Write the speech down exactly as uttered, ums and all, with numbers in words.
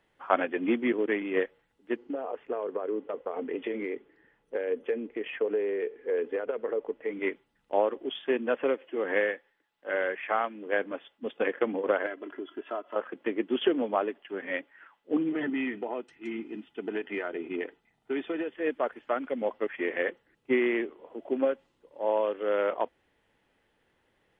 खाना जंगी भी हो रही है। जितना असला और बारूद आप वहाँ भेजेंगे, जंग के शोले ज्यादा भड़क उठेंगे और उससे न सिर्फ जो है शाम गैर मुस्तहकम हो रहा है, बल्कि उसके साथ साथ खित्ते के दूसरे ममालिक जो हैं उनमें भी बहुत ही इंस्टेबिलिटी आ रही है। तो इस वजह से पाकिस्तान का मौक़िफ़ ये है कि हुकूमत और